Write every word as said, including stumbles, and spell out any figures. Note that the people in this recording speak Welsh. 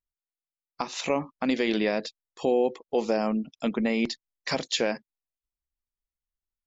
Athro anifeiliaid, pob o fewn yn gwneud cartref.